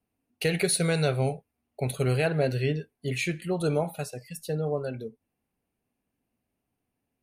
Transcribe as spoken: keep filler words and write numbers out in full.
Quelques semaines avant, contre le Real Madrid, il chute lourdement face à Cristiano Ronaldo.